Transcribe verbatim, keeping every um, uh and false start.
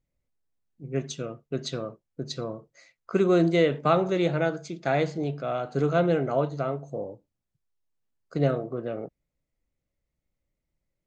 그렇죠. 그렇죠. 그렇죠. 그리고 이제 방들이 하나씩 다 했으니까 들어가면 나오지도 않고 그냥 그냥